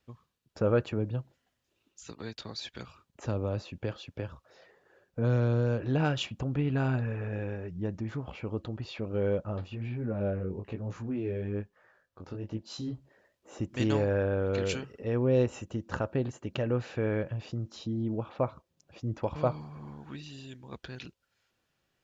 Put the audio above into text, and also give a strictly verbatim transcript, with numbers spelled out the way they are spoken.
Oh, Ça va, tu vas bien? ça va et toi, super. Ça va, super, super. Euh, là, je suis tombé là, euh, il y a deux jours, je suis retombé sur euh, un vieux jeu là auquel on jouait euh, quand on était petit. Mais C'était, non, quel euh, jeu? eh ouais, c'était, tu te rappelles, c'était Call of euh, Infinity Warfare, Infinite Warfare. Oh oui, je me rappelle.